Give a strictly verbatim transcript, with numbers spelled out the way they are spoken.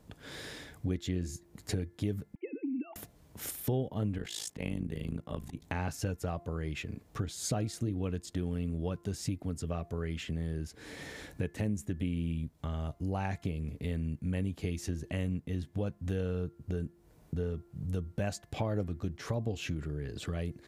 which is to give full understanding of the asset's operation, precisely what it's doing, what the sequence of operation is. That tends to be uh, lacking in many cases, and is what the the the the best part of a good troubleshooter is, right?